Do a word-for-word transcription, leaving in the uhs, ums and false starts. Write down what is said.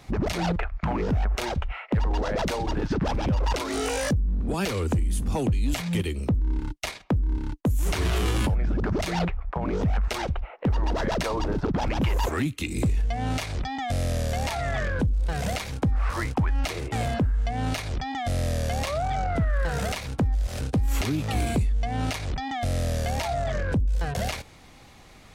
Everywhere I go, there's a pony on the freak. Why are these ponies getting freaky? Ponies like a freak, ponies like a freak. Everywhere I go, there's a pony get freaky. Freak with me. Freaky.